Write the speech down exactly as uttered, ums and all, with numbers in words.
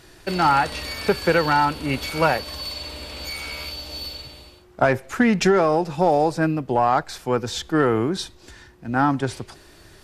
A notch to fit around each leg. I've pre-drilled holes in the blocks for the screws, and now I'm just